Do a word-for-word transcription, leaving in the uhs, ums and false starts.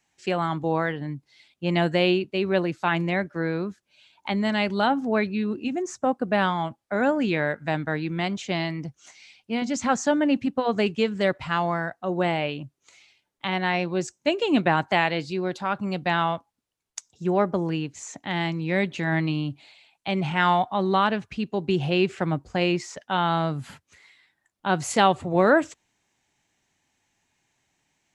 feel on board, and, you know, they, they really find their groove. And then I love where you even spoke about earlier, Venber, you mentioned, you know, just how so many people, they give their power away. And I was thinking about that as you were talking about your beliefs and your journey, and how a lot of people behave from a place of, of self-worth